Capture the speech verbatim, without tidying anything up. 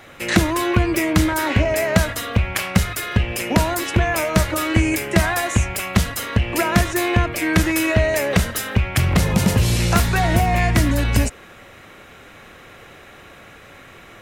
Cool wind in my hair, warm smell of eucalyptus rising up through the air. Up ahead in the distance.